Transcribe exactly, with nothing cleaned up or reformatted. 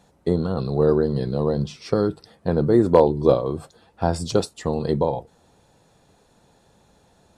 A man wearing an orange shirt and a baseball glove has just thrown a ball.